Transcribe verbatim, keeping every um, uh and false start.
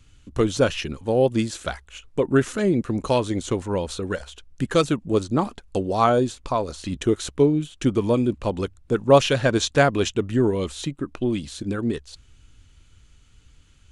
possession of all these facts, but refrained from causing Sovarov's arrest, because it was not a wise policy to expose to the London public that Russia had established a bureau of secret police in their midst.